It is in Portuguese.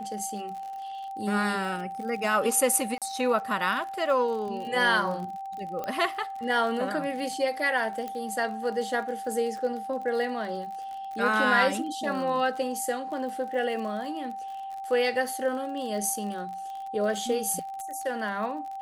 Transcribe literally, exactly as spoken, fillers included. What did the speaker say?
assim. E... Ah, que legal. E você se vestiu a caráter ou... Não. Ou... Não, nunca ah. me vesti a caráter. Quem sabe vou deixar para fazer isso quando for para a Alemanha. E ah, o que mais então. me chamou a atenção quando eu fui para a Alemanha foi a gastronomia, assim, ó. Eu achei sensacional.